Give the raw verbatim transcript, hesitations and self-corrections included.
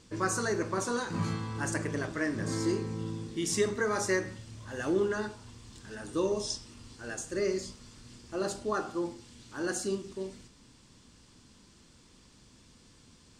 Repásala y repásala hasta que te la aprendas, ¿sí? Y siempre va a ser a la una, a las dos, a las tres, a las cuatro, a las cinco,